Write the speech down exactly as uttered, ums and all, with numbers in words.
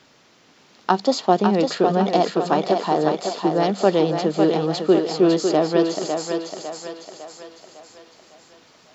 After spotting a recruitment ad for fighter pilots, he went for the interview and was put through several tests.